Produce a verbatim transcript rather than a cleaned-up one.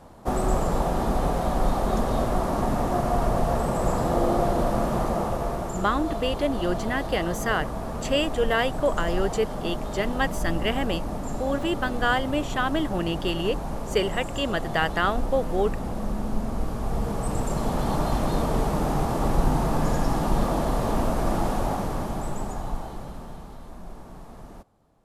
Mountbatten योजना के अनुसार छह जुलाई को आयोजित एक जनमत संग्रह में पूर्वी बंगाल में शामिल होने के लिए सिलहट के मतदाताओं को वोट